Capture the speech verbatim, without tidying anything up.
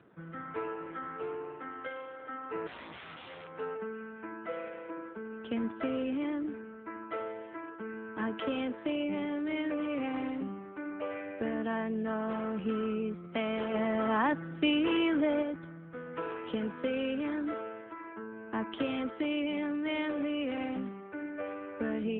Can see him, I can't see him in the air, but I know he's there, I feel it. Can see him, I can't see him in the air, but he